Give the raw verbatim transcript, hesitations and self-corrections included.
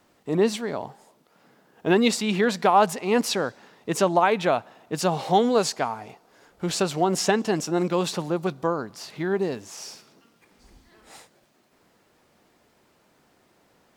in Israel. And then you see, here's God's answer. It's Elijah. It's a homeless guy who says one sentence and then goes to live with birds. Here it is.